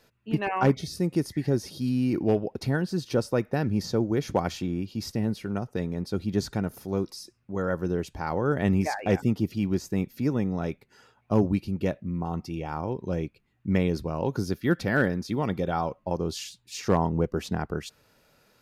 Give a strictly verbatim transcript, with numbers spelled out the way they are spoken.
You know, I just think it's because he, well, Terrence is just like them. He's so wish-washy. He stands for nothing. And so he just kind of floats wherever there's power. And he's, yeah, yeah. I think if he was think, feeling like, oh, we can get Monty out, like, may as well. Because if you're Terrence, you want to get out all those sh- strong whippersnappers.